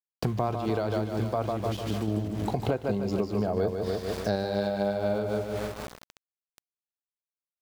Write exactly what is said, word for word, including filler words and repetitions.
tym bardziej raził, tym bardziej właśnie był kompletnie niezrozumiały. Eee,